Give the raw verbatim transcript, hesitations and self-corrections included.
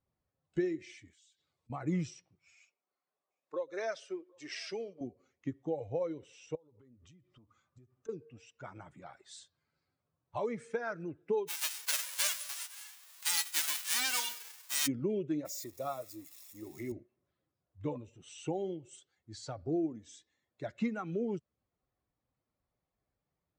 peixes, mariscos. Progresso de chumbo que corrói o solo bendito de tantos canaviais. Ao inferno todos iludem a cidade e o rio, donos dos sons e sabores que aqui na música